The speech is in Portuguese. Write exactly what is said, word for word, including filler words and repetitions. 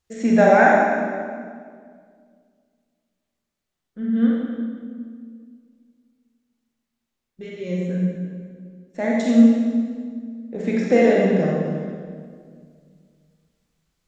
Se dará? Uhum, beleza. Certinho. Eu fico esperando então.